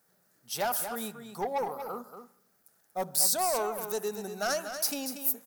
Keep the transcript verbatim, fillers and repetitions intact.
Jeffrey Gorer, observed that in the nineteenth